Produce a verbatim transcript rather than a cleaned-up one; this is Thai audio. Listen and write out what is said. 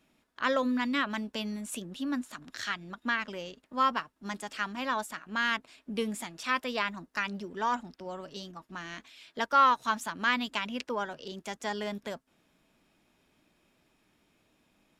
อารมณ์นั้นน่ะมันเป็นสิ่งที่มันสำคัญมากๆเลยว่าแบบมันจะทำให้เราสามารถดึงสัญชาตญาณของการอยู่รอดของตัวเราเองออกมาแล้วก็ความสามารถในการที่ตัวเราเองจะเจริญเติบ